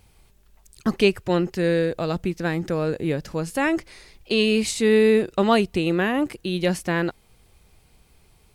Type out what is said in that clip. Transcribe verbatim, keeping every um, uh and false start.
a Kékpont alapítványtól jött hozzánk, és a mai témánk így aztán